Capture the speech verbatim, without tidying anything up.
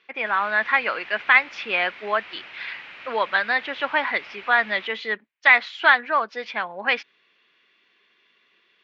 海底捞呢，它有一个番茄锅底，我们呢就是会很习惯的，就是在涮肉之前，我们会